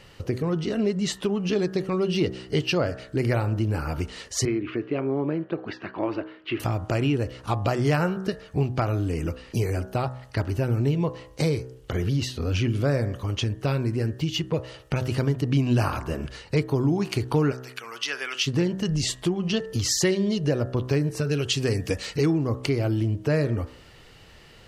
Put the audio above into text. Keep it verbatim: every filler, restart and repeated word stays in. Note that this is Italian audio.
La tecnologia ne distrugge le tecnologie, e cioè le grandi navi. Se riflettiamo un momento, questa cosa ci fa apparire abbagliante un parallelo. In realtà Capitano Nemo è previsto da Jules Verne con cent'anni di anticipo praticamente Bin Laden. È colui che con la tecnologia dell'Occidente distrugge i segni della potenza dell'Occidente. È uno che all'interno